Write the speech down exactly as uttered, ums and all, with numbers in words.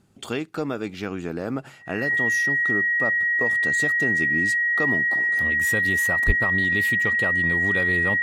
comme avec Jérusalem, l'attention que le pape porte à certaines églises comme Hong Kong. Xavier Sartre est parmi les futurs cardinaux, vous l'avez entendu.